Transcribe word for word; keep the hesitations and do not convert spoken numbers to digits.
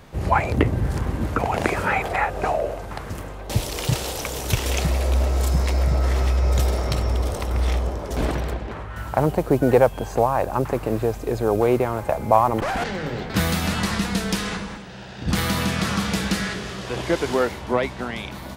White going behind that knoll. I don't think we can get up the slide. I'm thinking just, is there a way down at that bottom? The strip is where it's bright green.